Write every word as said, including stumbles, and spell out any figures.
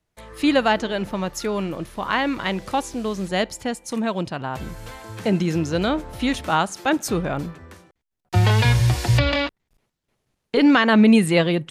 Viele weitere Informationen und vor allem einen kostenlosen Selbsttest zum Herunterladen. In diesem Sinne, viel Spaß beim Zuhören. In meiner Miniserie